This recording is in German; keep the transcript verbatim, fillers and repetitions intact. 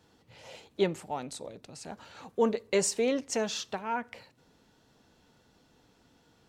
ihrem Freund so etwas. Ja. Und es fehlt sehr stark